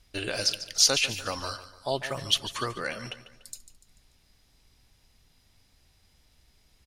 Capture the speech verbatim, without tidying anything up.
As a session drummer, all drums were programmed.